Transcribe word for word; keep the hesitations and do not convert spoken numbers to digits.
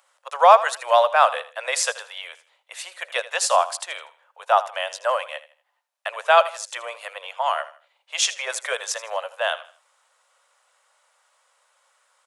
But the robbers knew all about it, and they said to the youth, if he could get this ox too, without the man's knowing it, and without his doing him any harm, he should be as good as any one of them.